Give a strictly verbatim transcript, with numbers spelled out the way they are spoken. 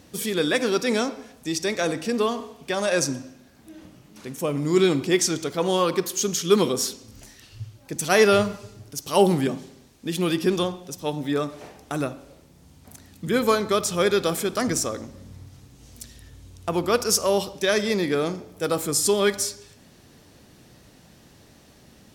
So viele leckere Dinge, die ich denke, alle Kinder gerne essen. Ich denke vor allem Nudeln und Kekse, da gibt es bestimmt Schlimmeres. Getreide, das brauchen wir. Nicht nur die Kinder, das brauchen wir alle. Und wir wollen Gott heute dafür Danke sagen. Aber Gott ist auch derjenige, der dafür sorgt,